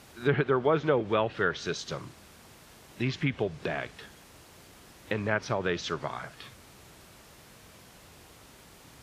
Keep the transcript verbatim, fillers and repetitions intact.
there, there was no welfare system. These people begged, and that's how they survived.